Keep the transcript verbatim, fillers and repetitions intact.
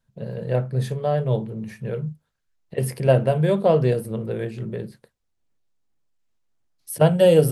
e, yaklaşımla aynı olduğunu düşünüyorum. Eskilerden bir yok aldı yazılımda Visual Basic. Sen ne